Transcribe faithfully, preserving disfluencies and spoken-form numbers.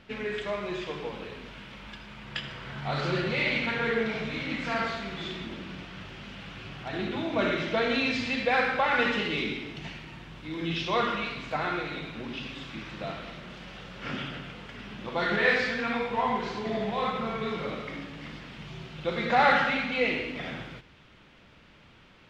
Stronnej swobody. А злодеи, которые убили царскую семью, они думали, что они истребят памятей и уничтожили самые мученические дела. Но божественному промыслу угодно было, чтобы каждый день